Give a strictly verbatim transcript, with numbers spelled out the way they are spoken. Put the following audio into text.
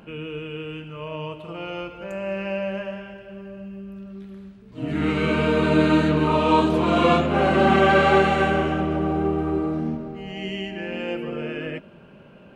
de notre Père. Dieu notre Père, il est vrai